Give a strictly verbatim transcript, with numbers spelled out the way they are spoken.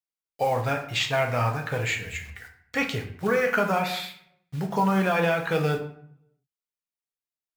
Orada işler daha da karışıyor çünkü. Peki buraya kadar bu konuyla alakalı